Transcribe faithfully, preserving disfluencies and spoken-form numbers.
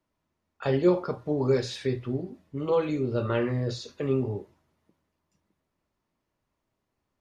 Allò que pugues fer tu, no li ho demanes a ningú.